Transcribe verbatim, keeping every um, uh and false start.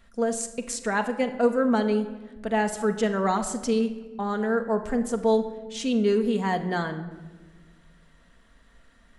extravagant over money, but as for generosity, honor, or principle, she knew he had none.